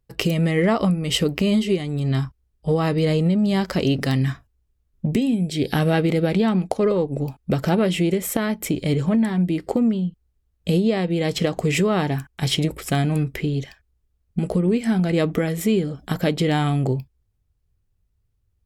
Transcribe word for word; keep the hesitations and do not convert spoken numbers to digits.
akemerera omu maisho g'enju ya nyina owaabire aine emyaka igana. Bingi abaabire bari aha mukoro ogwo bakaba bajwire esaati eriho namba ikumi eyi yaabire akira kujwara akiri kuzaana omupiira. Mukuru w'ihanga lya Brazil akagira ngu